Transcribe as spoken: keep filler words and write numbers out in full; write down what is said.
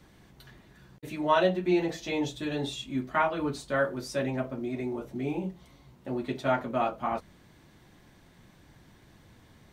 If you wanted to be an exchange student, you probably would start with setting up a meeting with me, and we could talk about possible